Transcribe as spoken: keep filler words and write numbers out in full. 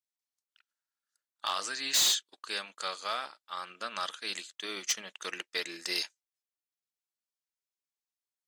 Азыр иш УКМКга андан аркы иликтөө үчүн өткөрүлүп берилди.